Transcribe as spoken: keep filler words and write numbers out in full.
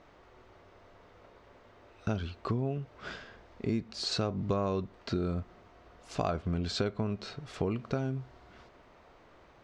There you go. It's about uh, five milliseconds falling time.